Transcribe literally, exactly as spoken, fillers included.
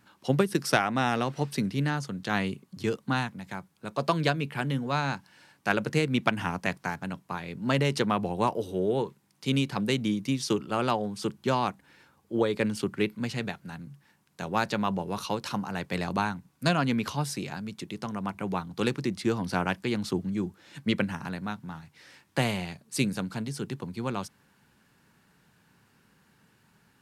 ผมไปศึกษามาแล้วพบสิ่งที่น่าสนใจเยอะมากนะครับแล้วก็ต้องย้ำอีกครั้งนึงว่าแต่ละประเทศมีปัญหาแตกต่างกันออกไปไม่ได้จะมาบอกว่าโอ้โหที่นี่ทำได้ดีที่สุดแล้วเราสุดยอดอวยกันสุดฤทธิ์ไม่ใช่แบบนั้นแต่ว่าจะมาบอกว่าเขาทำอะไรไปแล้วบ้างแน่นอนยังมีข้อเสียมีจุดที่ต้องระมัดระวังตัวเลขผู้ติดเชื้อของสหรัฐก็ยังสูงอยู่มีปัญหาอะไรมากมายแต่สิ่งสำคัญที่สุดที่ผมคิดว่าเรา